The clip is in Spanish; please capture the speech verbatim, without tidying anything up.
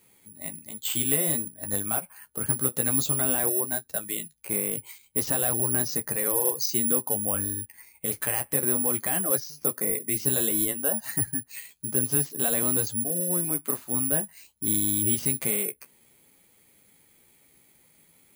en, en Chile, en, en el mar. Por ejemplo, tenemos una laguna también, que esa laguna se creó siendo como el, el cráter de un volcán, o eso es lo que dice la leyenda. Entonces, la laguna es muy, muy profunda y dicen que